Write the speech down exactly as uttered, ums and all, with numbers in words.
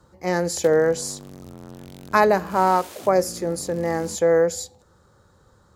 answers, Alaha questions and answers,